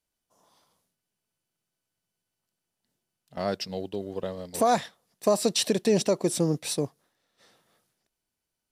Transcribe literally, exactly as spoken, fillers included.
А, че много дълго време е. Това е. Това са четирите неща, които съм написал.